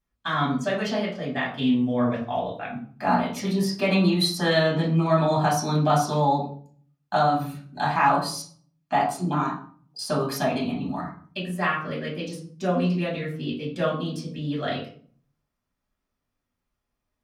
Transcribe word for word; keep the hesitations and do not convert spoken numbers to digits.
Um, so I wish I had played that game more with all of them. Got it. So just getting used to the normal hustle and bustle of a house that's not so exciting anymore. Exactly. Like, they just don't need to be under your feet. They don't need to be, like,